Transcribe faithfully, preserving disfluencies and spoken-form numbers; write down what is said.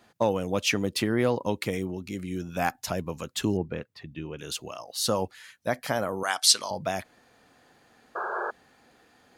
Oh, and what's your material? Okay, we'll give you that type of a tool bit to do it as well. So that kind of wraps it all back.